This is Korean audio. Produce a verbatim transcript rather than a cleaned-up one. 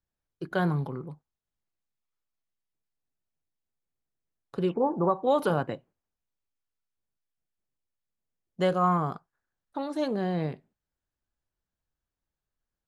빛깔난 걸로. 그리고 너가 구워줘야 돼. 내가 평생을